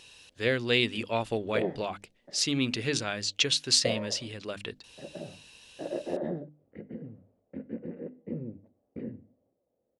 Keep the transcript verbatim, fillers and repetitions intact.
There lay the awful white block, seeming to his eyes just the same as he had left it.